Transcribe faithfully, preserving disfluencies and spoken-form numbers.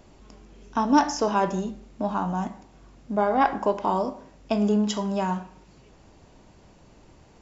Ahmad Sonhadji Mohamad Balraj Gopal and Lim Chong Yah